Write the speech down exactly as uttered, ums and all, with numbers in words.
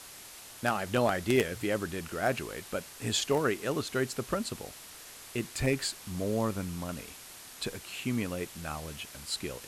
Now, I have no idea if he ever did graduate, but his story illustrates the principle. It takes more than money to accumulate knowledge and skill.